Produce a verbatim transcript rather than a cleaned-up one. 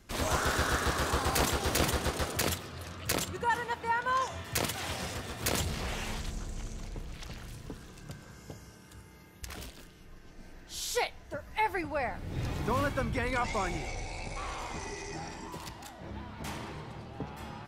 You got enough ammo? Shit! They're everywhere! Don't let them gang up on you!